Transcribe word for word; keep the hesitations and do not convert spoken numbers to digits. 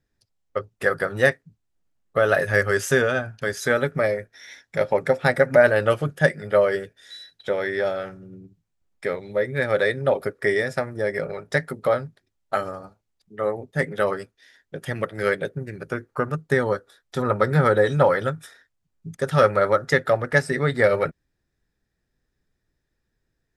Và kiểu cảm giác quay lại thời hồi xưa á, hồi xưa lúc mà cả hồi cấp hai cấp ba là nô phước thịnh rồi, rồi ờ, kiểu mấy người hồi đấy nổi cực kỳ ấy, xong giờ kiểu chắc cũng có ờ nô phước thịnh rồi thêm một người nữa nhưng mà tôi quên mất tiêu rồi. Chung là mấy người hồi đấy nổi lắm, cái thời mà vẫn chưa có mấy ca sĩ bây giờ vẫn